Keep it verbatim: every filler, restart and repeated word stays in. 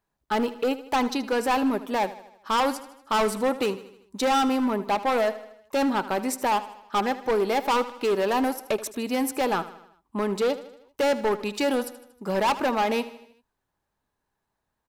आनी एक तांची गजाल म्हटल्यार हावज हावज बोटींग जे आमी म्हणटा पळय तें म्हाका दिसता हांवें पयले फावट केरळानूच एक्सपिरियन्स केलां. म्हणजे ते बोटीचेरूच घरा प्रमाणें